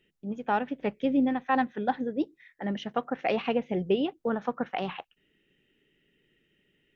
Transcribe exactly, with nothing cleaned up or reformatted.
ان انت تعرفي تركزي ان انا فعلا في اللحظه دي انا مش هفكر في اي حاجه سلبيه ولا افكر في اي حاجه.